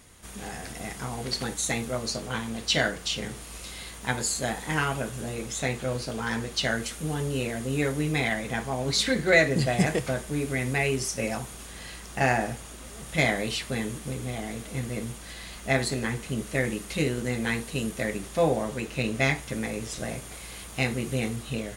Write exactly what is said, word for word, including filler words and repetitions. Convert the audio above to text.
uh, I always went to Saint Rosa Lima Church. You know. I was uh, out of the Saint Rosa Lima Church one year, the year we married. I've always regretted that, but we were in Maysville uh, Parish when we married, and then that was in nineteen thirty-two. Then nineteen thirty-four, we came back to Maysville, and we've been here